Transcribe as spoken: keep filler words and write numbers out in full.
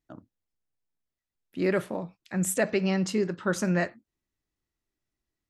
So. Beautiful. And stepping into the person that